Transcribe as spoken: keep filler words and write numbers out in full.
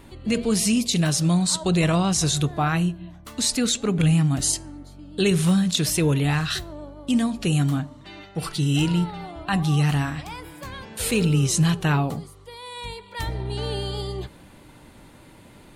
Deposite nas mãos poderosas do Pai os teus problemas. Levante o seu olhar e não tema, porque Ele a guiará. Feliz Natal!